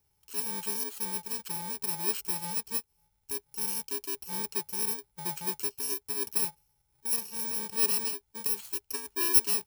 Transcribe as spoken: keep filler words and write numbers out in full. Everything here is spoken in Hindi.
कि अंजुमन समुद्री जल में प्रवेश कर रही थी तब इलाके के तीन के तीनों बिजली के तार टूट गए और हम अंधेरे में डर से कांपने लगे।